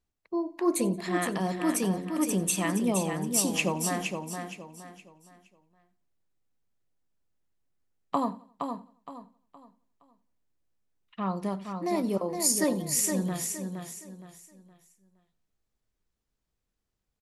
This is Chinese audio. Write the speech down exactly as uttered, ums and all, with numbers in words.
不不仅爬呃不仅不仅墙有气球吗？哦哦哦哦，好的，那有摄影师吗？